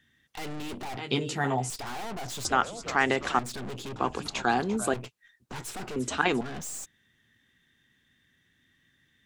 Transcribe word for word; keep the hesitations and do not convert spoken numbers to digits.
and need that internal style that's just not trying to constantly keep up with trends, like that's fucking timeless.